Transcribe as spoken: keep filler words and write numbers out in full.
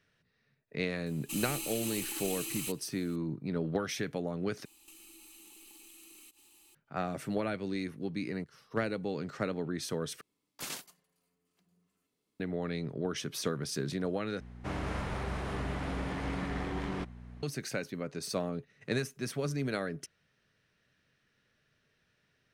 And not only for people to, you know, worship along with them, uh, from what I believe will be an incredible, incredible resource for Sunday morning worship services. You know, one of the most excites me about this song, and this this wasn't even our intent.